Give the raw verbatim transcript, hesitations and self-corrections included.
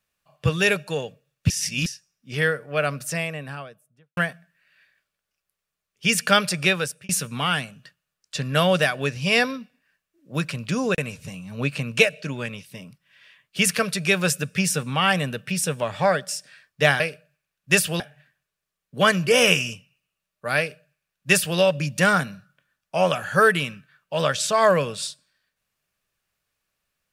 political peace. You hear what I'm saying and how it's different? He's come to give us peace of mind, to know that with him, we can do anything and we can get through anything. He's come to give us the peace of mind and the peace of our hearts that this will one day, right? This will all be done. All our hurting, all our sorrows.